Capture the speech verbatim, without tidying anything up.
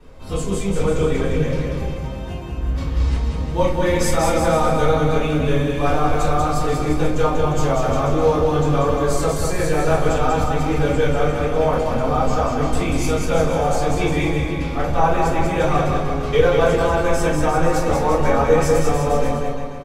Suskusin sa macho di Marinere. Por pues सारा गरम करीम ले बारह पचास डिग्री तक जब पहुंचा जादू और मंजलाओं में सबसे ज्यादा पचास डिग्री दर्जे तक रिकॉर्ड नवाब शाह मिट्टी सत्तर और सिद्दीकी अड़तालीस डिग्री रहा। मेरा बचपन में सैंतालीस और बयालीस